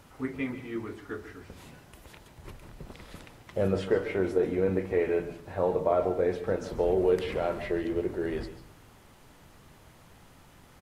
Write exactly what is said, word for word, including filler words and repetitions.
We came to you with scriptures. And the scriptures that you indicated held a Bible-based principle, which I'm sure you would agree is